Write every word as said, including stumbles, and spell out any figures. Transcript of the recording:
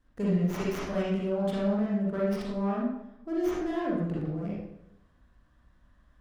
"Goodness," exclaimed the old gentleman in the greatest alarm, "what is the matter with the boy?"